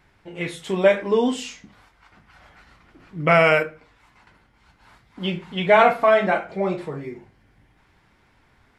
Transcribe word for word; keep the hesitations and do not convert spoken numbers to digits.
is to let loose, but you you gotta find that point for you.